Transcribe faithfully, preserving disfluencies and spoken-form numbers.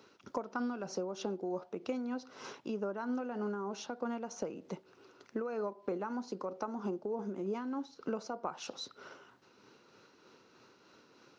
cortando la cebolla en cubos pequeños y dorándola en una olla con el aceite. Luego pelamos y cortamos en cubos medianos los zapallos.